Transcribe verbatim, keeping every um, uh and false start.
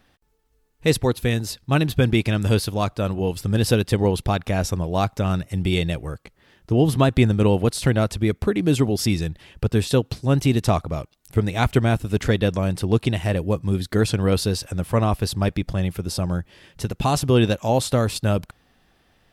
Hey, sports fans. My name is Ben Beacon. I'm the host of Locked On Wolves, the Minnesota Timberwolves podcast on the Locked On N B A Network. The Wolves might be in the middle of what's turned out to be a pretty miserable season, but there's still plenty to talk about. From the aftermath of the trade deadline to looking ahead at what moves Gerson Rosas and the front office might be planning for the summer, to the possibility that all-star snub